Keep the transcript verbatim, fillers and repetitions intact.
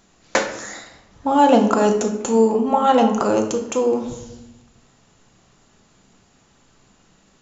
Маленькая туту, маленькая туту